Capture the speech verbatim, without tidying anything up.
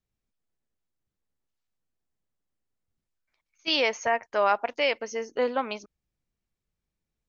Sí, exacto. Aparte, pues es, es lo mismo.